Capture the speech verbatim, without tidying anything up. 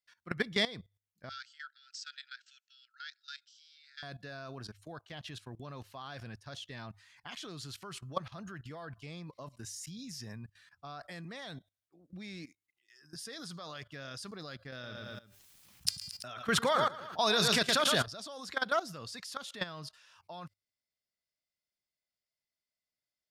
But a big game uh, here on Sunday Night Football, right? Like he had, uh, what is it, four catches for one oh five and a touchdown. Actually, it was his first hundred-yard game of the season. Uh, and, man, we say this about, like, uh, somebody like uh, – Uh, Chris Carter. All he does is catch touchdowns. That's all this guy does, though. Six touchdowns on